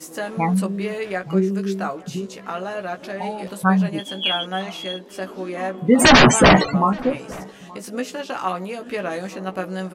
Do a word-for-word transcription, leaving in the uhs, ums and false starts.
chcę sobie jakoś wykształcić, ale raczej to spojrzenie centralne się cechuje miejsc. Więc myślę, że oni opierają się na pewnym